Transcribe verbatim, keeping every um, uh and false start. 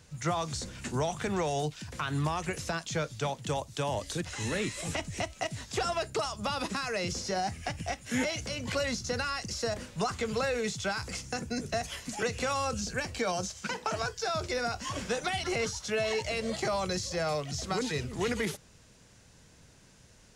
drugs, rock and roll, and Margaret Thatcher dot dot dot. Good grief. twelve o'clock Bob Harris. Uh, it includes tonight's uh, Black and Blues tracks and uh, records, records. What am I talking about? That made history in Cornerstone. Smashing. Wouldn't, wouldn't it be